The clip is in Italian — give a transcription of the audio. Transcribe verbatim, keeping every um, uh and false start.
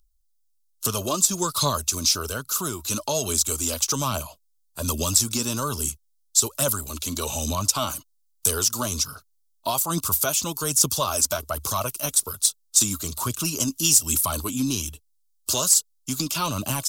For the ones who work hard to ensure their crew can always go the extra mile, and the ones who get in early so everyone can go home on time, there's Grainger, offering professional-grade supplies backed by product experts so you can quickly and easily find what you need. Plus, you can count on access